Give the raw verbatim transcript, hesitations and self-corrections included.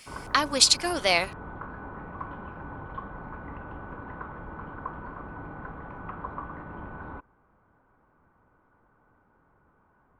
I wish to go there.